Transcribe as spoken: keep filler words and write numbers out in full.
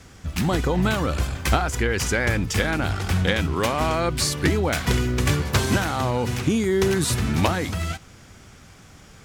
Michael Mara, Oscar Santana, and Rob Spiewak. Now, here's Mike.